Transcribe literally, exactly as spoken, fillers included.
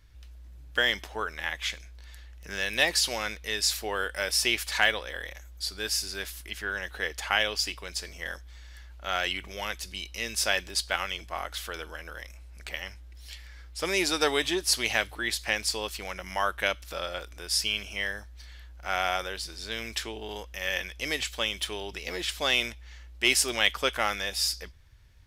Very important action. And the next one is for a safe title area. So this is if, if you're going to create a title sequence in here, uh, you'd want it to be inside this bounding box for the rendering. Okay. Some of these other widgets, we have grease pencil if you want to mark up the, the scene here. Uh, there's a zoom tool and image plane tool. The image plane, basically when I click on this, it